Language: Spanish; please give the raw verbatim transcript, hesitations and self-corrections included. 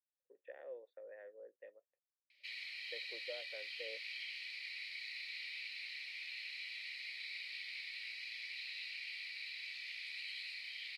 escuchado o sabes algo del tema? Se escucha bastante.